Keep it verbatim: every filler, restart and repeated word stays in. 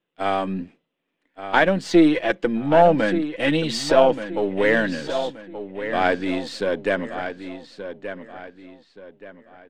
Um, I don't see at the moment any self-awareness by these uh, Democrats. These uh, Democrats. These uh, Democrats.